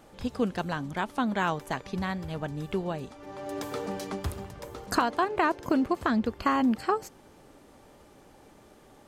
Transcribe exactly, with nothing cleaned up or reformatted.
ที่คุณกำลังรับฟังเราจากที่นั่นในวันนี้ด้วยขอต้อนรับคุณผู้ฟังทุกท่านเข้า